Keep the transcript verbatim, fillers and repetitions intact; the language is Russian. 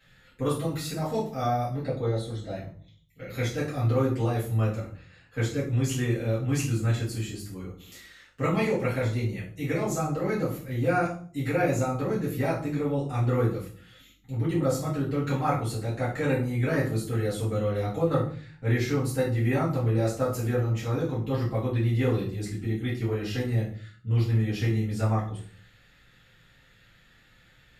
Просто он ксенофоб, а мы такое осуждаем. Хэштег Android Life Matter. Хэштег мысли, мыслью значит существую. Про мое прохождение. Играл за андроидов. Я, играя за андроидов, я отыгрывал андроидов. Будем рассматривать только Маркуса, так как Кэра не играет в истории особой роли, а Коннор, решил он стать девиантом или остаться верным человеком, тоже погоды не делает, если перекрыть его решение нужными решениями за Маркуса.